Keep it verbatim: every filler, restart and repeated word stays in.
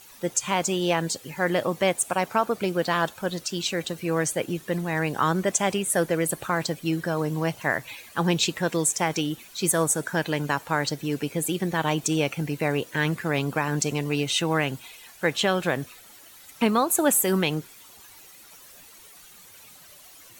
the teddy and her little bits, but I probably would add, put a t-shirt of yours that you've been wearing on the teddy, so there is a part of you going with her. And when she cuddles Teddy, she's also cuddling that part of you, because even that idea can be very anchoring, grounding and reassuring for children. I'm also assuming